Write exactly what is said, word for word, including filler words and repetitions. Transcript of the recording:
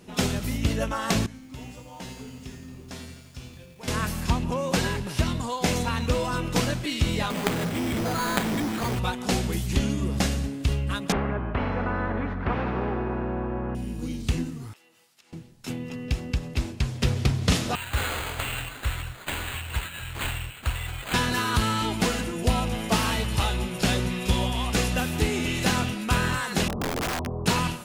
Gonna be the man who's a walk with you. And when I come home, when I come home, yes, I know I'm gonna be, I'm gonna be the man who comes back home with you. I'm gonna be the man who's coming home with you. And I would walk five hundred more just to be the man.